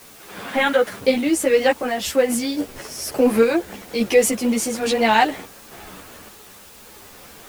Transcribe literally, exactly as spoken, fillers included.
Rien d'autre. Élu, ça veut dire qu'on a choisi ce qu'on veut et que c'est une décision générale.